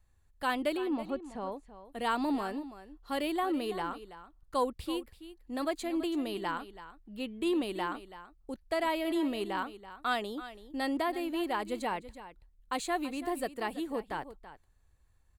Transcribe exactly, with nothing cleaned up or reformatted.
कांडली महोत्सव, राममन, हरेला मेला, कौठीग, नवचंडी मेला, गिड्डी मेला, उत्तरायणी मेला आणि नंदादेवी राजजाट अशा विविध जत्राही होतात.